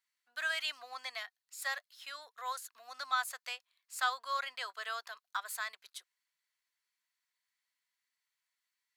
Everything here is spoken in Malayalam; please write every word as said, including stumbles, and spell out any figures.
ഫെബ്രുവരി മൂന്നിന് സർ ഹ്യൂ റോസ് മൂന്ന് മാസത്തെ സൗഗോറിന്റെ ഉപരോധം അവസാനിപ്പിച്ചു.